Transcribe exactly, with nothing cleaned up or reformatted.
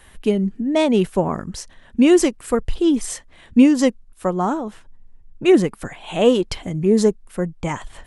in many forms. Music for peace, music for love, music for hate, and music for death.